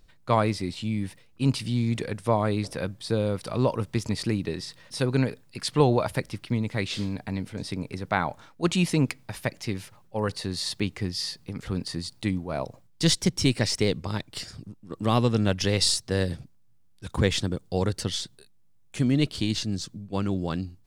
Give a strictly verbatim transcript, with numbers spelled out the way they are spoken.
guys, is you've interviewed, advised, observed a lot of business leaders. So we're going to explore what effective communication and influencing is about. What do you think effective orators, speakers, influencers do well? Just to take a step back, rather than address the the question about orators, Communications one oh one